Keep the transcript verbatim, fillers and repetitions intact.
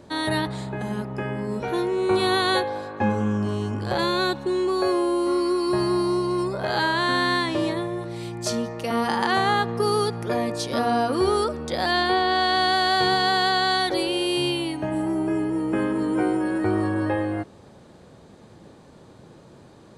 Aku hanya mengingatmu, Ayah. Jika aku telah jauh darimu.